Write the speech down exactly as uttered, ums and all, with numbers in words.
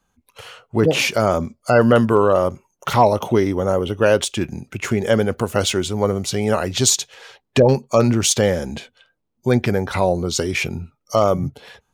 which yeah. um, I remember a colloquy when I was a grad student between eminent professors, and one of them saying, you know, I just don't understand Lincoln and colonization. Um,